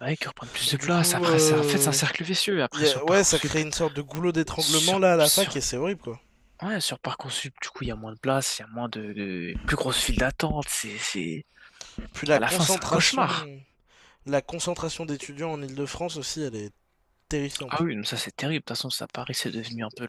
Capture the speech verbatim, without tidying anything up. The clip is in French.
Ouais, qui reprennent plus de Du place. coup, Après, c'est en fait, c'est un euh, cercle vicieux. y Après, sur a- ouais, ça Parcoursup, crée une sorte de goulot d'étranglement sur, là à la fac sur, et c'est horrible quoi. ouais, sur Parcoursup, du coup, il y a moins de place, il y a moins de, de- plus grosse file d'attente. C'est, c'est, Puis la à la fin, c'est un concentration, cauchemar. la concentration d'étudiants en Île-de-France aussi, elle est terrifiante. Ah oui, mais ça, c'est terrible. De toute façon, ça, Paris, c'est devenu un peu